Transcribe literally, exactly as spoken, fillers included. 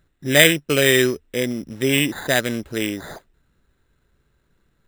Navy blue in V seven, please.